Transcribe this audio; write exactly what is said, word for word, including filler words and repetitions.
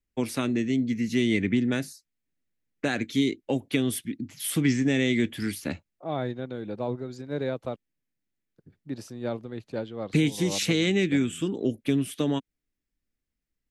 Korsan dediğin gideceği yeri bilmez. Der ki okyanus su bizi nereye götürürse. Aynen öyle. Dalga bizi nereye atar? Birisinin yardıma ihtiyacı varsa Peki oralardan şeye ne diyorsun? Okyanusta